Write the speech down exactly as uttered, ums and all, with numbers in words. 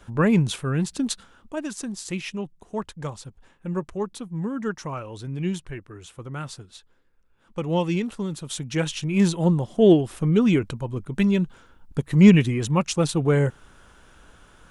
brains, for instance, by the sensational court gossip and reports of murder trials in the newspapers for the masses. But while the influence of suggestion is, on the whole, familiar to public opinion, the community is much less aware